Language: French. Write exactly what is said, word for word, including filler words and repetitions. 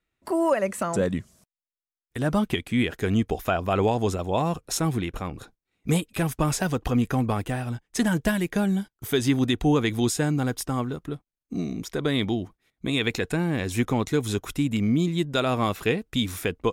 Coucou, Alexandre. Salut. La Banque Q est reconnue pour faire valoir vos avoirs sans vous les prendre. Mais quand vous pensez à votre premier compte bancaire, tu sais, dans le temps à l'école, là, vous faisiez vos dépôts avec vos scènes dans la petite enveloppe. Là. Hum, c'était bien beau. Mais avec le temps, ce vieux compte-là vous a coûté des milliers de dollars en frais, puis vous ne faites pas